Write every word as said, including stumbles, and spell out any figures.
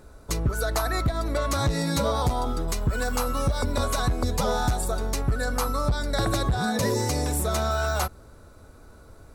Usakani kambe mailo Mine Mungu wanga zanipasa Mine Mungu wanga zanalisa